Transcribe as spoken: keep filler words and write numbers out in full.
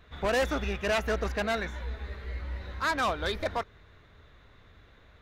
Por eso que creaste otros canales. Ah, no, lo hice por...